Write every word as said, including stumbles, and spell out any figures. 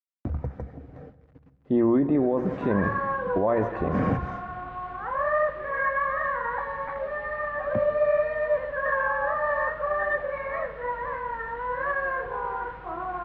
He really was a king, a wise king.